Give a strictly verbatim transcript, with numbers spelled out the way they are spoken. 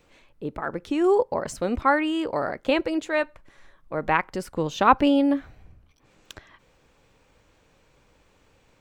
A barbecue or a swim party or a camping trip or back to school shopping.